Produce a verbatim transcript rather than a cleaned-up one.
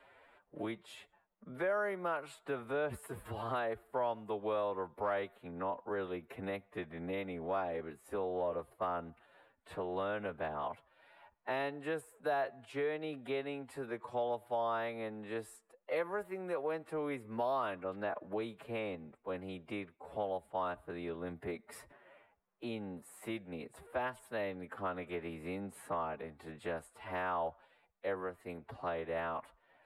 which very much diversify from the world of breaking, not really connected in any way, but still a lot of fun to learn about. And just that journey getting to the qualifying and just everything that went through his mind on that weekend when he did qualify for the Olympics in Sydney. It's fascinating to kind of get his insight into just how everything played out